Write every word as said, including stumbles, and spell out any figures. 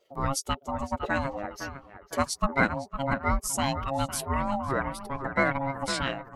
I stepped into the corridors, touched the button, and the boat sank amid swirling waters toward the bottom of the shaft.